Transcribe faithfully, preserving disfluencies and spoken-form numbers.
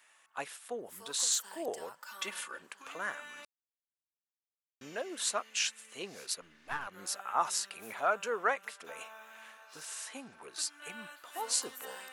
I formed a score different plans. No such thing as a man's asking her directly. The thing was impossible.